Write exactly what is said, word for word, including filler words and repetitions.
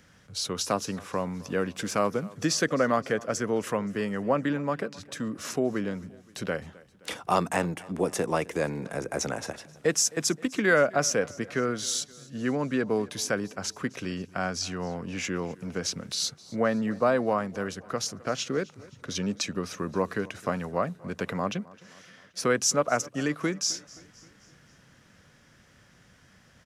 So starting from the early two thousands, this secondary market has evolved from being a one billion market to four billion today. Um, and what's it like then as, as an asset? It's, it's a peculiar asset because you won't be able to sell it as quickly as your usual investments. When you buy wine, there is a cost attached to it because you need to go through a broker to find your wine. They take a margin. So it's not as illiquid.